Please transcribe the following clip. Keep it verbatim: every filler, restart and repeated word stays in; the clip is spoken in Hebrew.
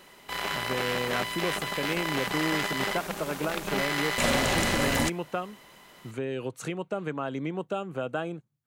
ואפילו השחקנים ידעו שמתחת הרגליים שלהם יש אנשים שמעניינים אותם ורוצחים אותם ומעלימים אותם, ועדיין